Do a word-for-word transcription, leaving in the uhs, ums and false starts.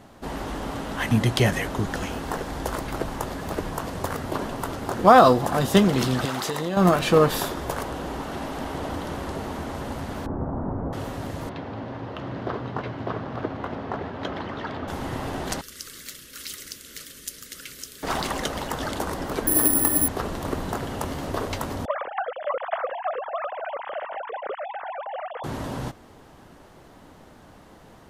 I need to get there quickly. Well, I think we can continue. I'm not sure if...